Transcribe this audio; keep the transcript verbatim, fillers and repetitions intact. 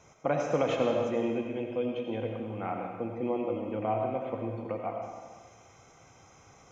Presto lasciò l'azienda e diventò ingegnere comunale, continuando a migliorare la fornitura d'acqua.